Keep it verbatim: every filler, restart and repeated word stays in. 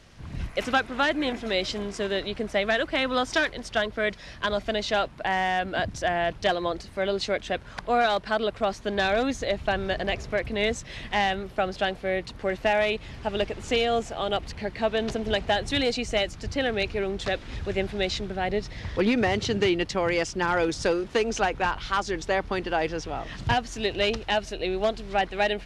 It's about providing the information so that you can say, right, okay, well, I'll start in Strangford and I'll finish up um, at uh, Delamont for a little short trip, or I'll paddle across the Narrows if I'm an expert canoeist, um, from Strangford to Portaferry, have a look at the sails on up to Kirkcudbright, something like that. It's really, as you say, it's to tailor-make your own trip with the information provided. Well, you mentioned the notorious Narrows, so things like that, hazards, they're pointed out as well. Absolutely, absolutely. We want to provide the right information